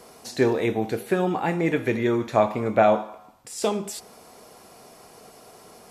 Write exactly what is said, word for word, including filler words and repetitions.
Still able to film, I made a video talking about some